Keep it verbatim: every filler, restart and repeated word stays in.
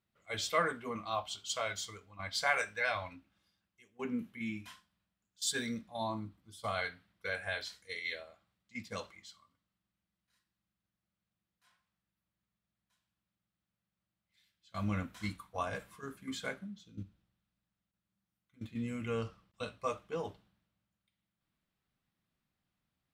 I started doing opposite sides so that when I sat it down, it wouldn't be sitting on the side that has a uh, detail piece on it. So I'm going to be quiet for a few seconds and continue to let Buck build.